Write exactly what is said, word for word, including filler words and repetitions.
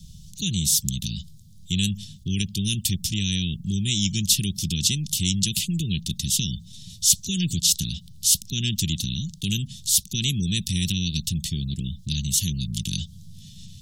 건이 있습니다. 이는 오랫동안 되풀이하여 몸에 익은 채로 굳어진 개인적 행동을 뜻해서 습관을 고치다, 습관을 들이다 또는 습관이 몸에 배다와 같은 표현으로 많이 사용합니다.